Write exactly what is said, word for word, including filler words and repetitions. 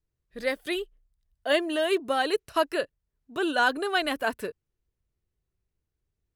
Referee, أمۍ لٲے بالہِ تھۄكہٕ۔ بہٕ لاگہٕ نہٕ وۄنۍ اتھ اتھٕ۔